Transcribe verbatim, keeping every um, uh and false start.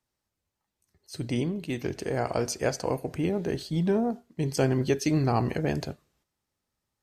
Zudem gilt er als erster Europäer, der China mit seinem jetzigen Namen erwähnte.